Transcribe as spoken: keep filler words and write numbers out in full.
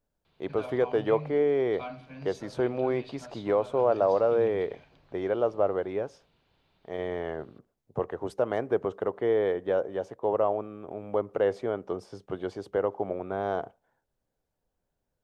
Y pues La fíjate, yo Founding que, que Conference sí soy muy Accreditation quisquilloso a la hora Asociaciones in India. de, de ir a las barberías, eh, porque justamente pues creo que ya, ya se cobra un, un buen precio, entonces pues yo sí espero como una,